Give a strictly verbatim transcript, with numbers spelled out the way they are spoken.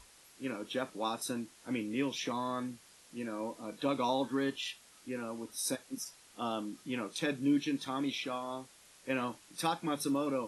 you know, Jeff Watson, I mean, Neil Schon, you know, uh, Doug Aldrich, you know, with Saints, um, you know, Ted Nugent, Tommy Shaw, you know, Taka Matsumoto,